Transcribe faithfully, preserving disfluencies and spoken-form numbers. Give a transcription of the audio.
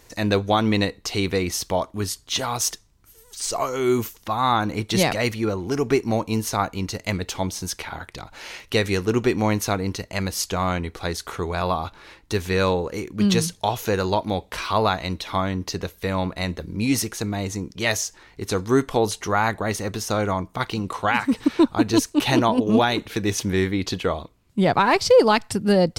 And the one-minute T V spot was just so fun. It just yeah. gave you a little bit more insight into Emma Thompson's character, gave you a little bit more insight into Emma Stone, who plays Cruella DeVille. It mm. just offered a lot more colour and tone to the film, and the music's amazing. Yes, it's a RuPaul's Drag Race episode on fucking crack. I just cannot wait for this movie to drop. Yeah, I actually liked the